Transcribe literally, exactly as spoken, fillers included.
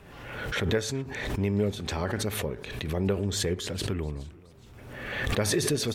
Stattdessen nehmen wir uns den Tag als Erfolg, die Wanderung selbst als Belohnung. Das ist es, was